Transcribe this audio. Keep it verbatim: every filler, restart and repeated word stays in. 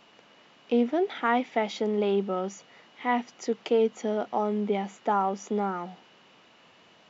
even high fashion labels have to cater on their styles now